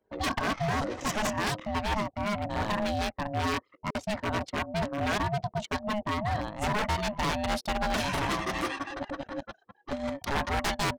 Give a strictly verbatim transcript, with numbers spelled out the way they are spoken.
ये कर दिया, ऐसे खबर छाप दे, हमारा भी तो कुछ हक बनता है ना।